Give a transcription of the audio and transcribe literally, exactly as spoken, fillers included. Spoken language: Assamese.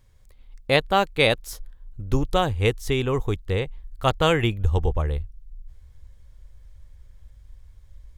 এটা কেটচ্ দুটা হেড ছেইলৰ সৈতে কাটাৰ-ৰিগড্ হ'ব পাৰে।